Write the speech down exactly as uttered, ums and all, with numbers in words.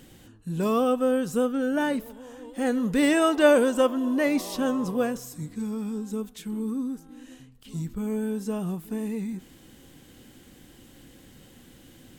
Lovers of life and builders of nations, we're seekers of truth, keepers of faith.